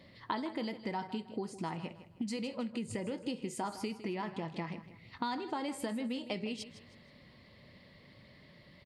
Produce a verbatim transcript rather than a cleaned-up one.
अलग अलग तरह के कोर्स लाए हैं जिन्हें उनकी जरूरत के हिसाब से तैयार किया गया है। आने वाले समय में एविएशन